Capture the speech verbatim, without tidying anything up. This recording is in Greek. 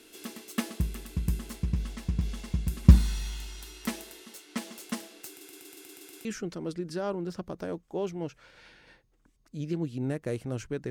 Θα μας λιτζάρουν, δεν θα πατάει ο κόσμος. Η ίδια μου γυναίκα έχει να σου πει